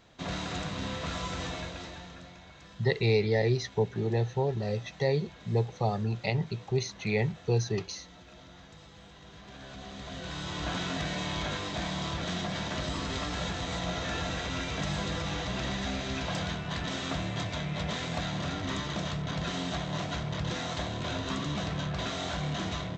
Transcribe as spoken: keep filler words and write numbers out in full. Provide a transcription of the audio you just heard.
The area is popular for lifestyle, log farming and equestrian pursuits.